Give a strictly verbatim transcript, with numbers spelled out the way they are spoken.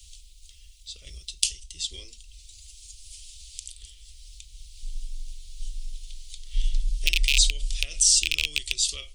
So I'm going to take this one. And you can swap heads, you know, you can swap